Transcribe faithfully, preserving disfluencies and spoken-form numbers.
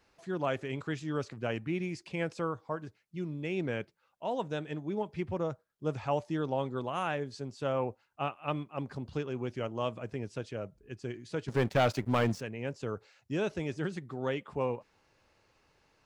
your life. It increases your risk of diabetes, cancer, heart, you name it, all of them. And we want people to live healthier, longer lives. And so uh, I'm, I'm completely with you. I love, I think it's such a, it's a, such a fantastic mindset and answer. The other thing is there's a great quote